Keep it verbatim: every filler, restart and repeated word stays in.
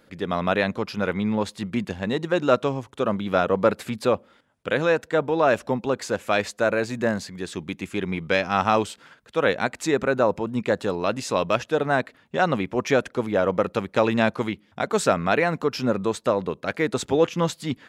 kde mal Marian Kočner v minulosti byt hneď vedľa toho, v ktorom býva Robert Fico. Prehliadka bola aj v komplexe Five Star Residence, kde sú byty firmy bé á House, ktorej akcie predal podnikateľ Ladislav Bašternák, Jánovi Počiatkovi a Robertovi Kaliňákovi. Ako sa Marian Kočner dostal do takejto spoločnosti,